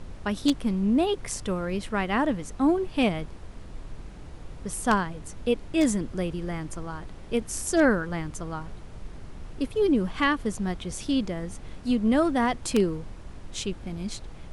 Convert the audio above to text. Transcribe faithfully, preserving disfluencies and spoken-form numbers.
Why, he can make stories right out of his own head. Besides, it isn't Lady Lancelot, it's Sir Lancelot. If you knew half as much as he does, you'd know that too, she finished,